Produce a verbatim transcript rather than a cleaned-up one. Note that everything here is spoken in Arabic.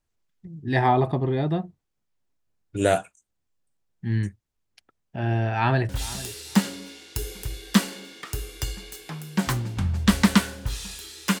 لها علاقة بالرياضة؟ لا. مم. آه عملت.